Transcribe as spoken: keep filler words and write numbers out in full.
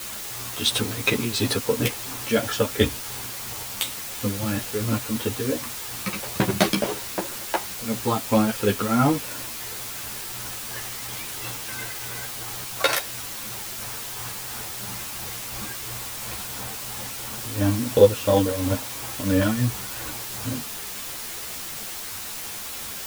just to make it easy to put the jack socket, the wire through. I come to do it. Got a black wire for the ground. Again, a lot of solder on the on the iron.